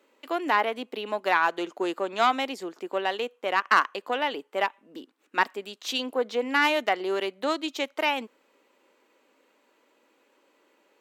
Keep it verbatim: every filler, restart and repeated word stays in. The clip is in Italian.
secondaria di primo grado, il cui cognome risulti con la lettera A e con la lettera B. Martedì cinque gennaio dalle ore dodici e trenta